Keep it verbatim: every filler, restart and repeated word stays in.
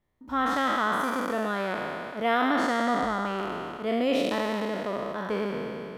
ഭാഷാ ഹാസ്യചിത്രമായ രാമശ്യാമഭാമയിൽ രമേശ് അരവിന്ദിനൊപ്പം അദ്ദേഹം